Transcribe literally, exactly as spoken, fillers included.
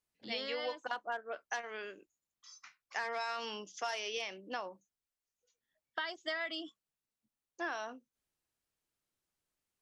Then yes. you woke up ar ar around five A M No. five thirty. No.